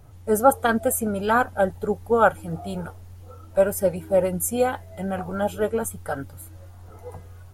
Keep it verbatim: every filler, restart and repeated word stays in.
Es bastante similar al truco argentino, pero se diferencia en algunas reglas y cantos.